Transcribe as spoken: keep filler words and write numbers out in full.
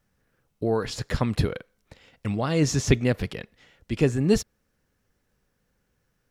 or succumb to it. And why is this significant? Because in this